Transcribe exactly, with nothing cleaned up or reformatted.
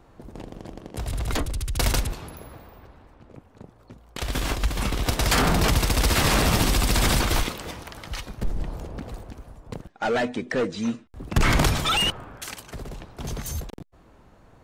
I like it, cut G.